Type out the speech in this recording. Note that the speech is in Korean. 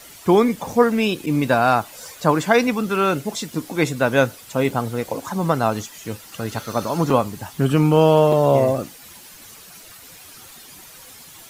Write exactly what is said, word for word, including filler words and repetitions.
Don't Call Me입니다. 자, 우리 샤이니 분들은 혹시 듣고 계신다면 저희 방송에 꼭 한 번만 나와주십시오. 저희 작가가 너무 좋아합니다. 요즘 뭐 예.